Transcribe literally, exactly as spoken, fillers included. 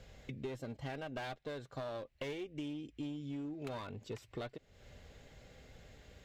This antenna adapter is called A D E U one. Just plug it.